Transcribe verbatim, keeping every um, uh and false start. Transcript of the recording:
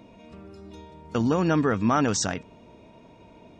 A low number of monocyte